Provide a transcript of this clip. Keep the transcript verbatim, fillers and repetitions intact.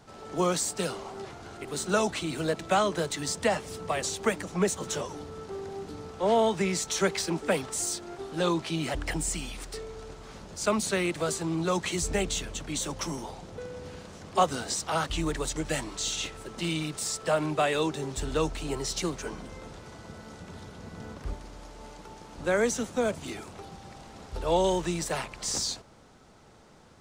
Worse still, it was Loki who led Balder to his death by a sprig of mistletoe. All these tricks and feints Loki had conceived. Some say it was in Loki's nature to be so cruel. Others argue it was revenge for deeds done by Odin to Loki and his children. There is a third view, that all these acts